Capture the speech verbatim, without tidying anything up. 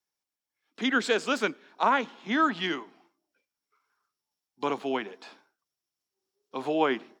Peter says, listen, I hear you, but avoid it. Avoid